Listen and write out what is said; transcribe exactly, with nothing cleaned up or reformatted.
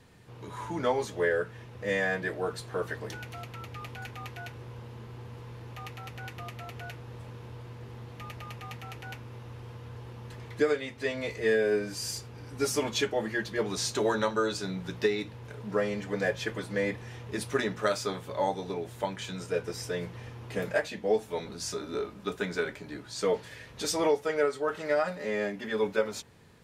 who knows where, and it works perfectly. The other neat thing is this little chip over here to be able to store numbers and the date range when that chip was made is pretty impressive. All the little functions that this thing can, actually both of them, is the, the things that it can do. So just a little thing that I was working on and give you a little demonstration.